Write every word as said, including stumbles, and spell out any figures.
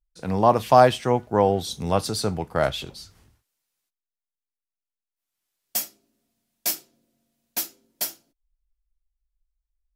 and a lot of five-stroke rolls and lots of cymbal crashes.